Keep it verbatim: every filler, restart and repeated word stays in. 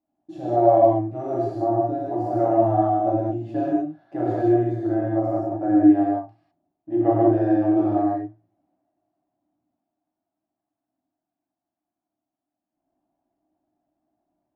C'era un ristorante, forse era una dalla kitchen, che faceva giri di scuderia in base alla fontaneria, lì proprio de- nord da noi.